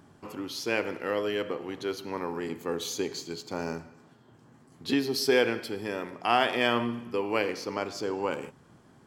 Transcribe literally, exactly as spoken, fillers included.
through seven earlier, but we just want to read verse six this time. Jesus said unto him, I am the way. Somebody say way.